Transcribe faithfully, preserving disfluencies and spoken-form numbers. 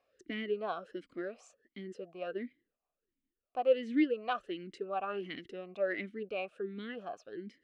Bad enough, of course, answered the other. But it is really nothing to what I have to endure every day for my husband,